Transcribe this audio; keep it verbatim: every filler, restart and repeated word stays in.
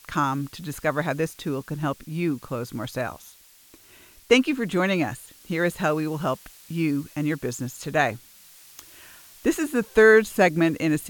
com to discover how this tool can help you close more sales. Thank you for joining us. Here is how we will help you and your business today. This is the third segment in a